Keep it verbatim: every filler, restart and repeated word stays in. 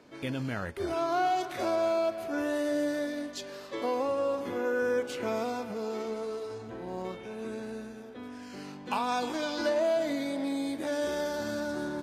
in America. Like a bridge over troubled water, I will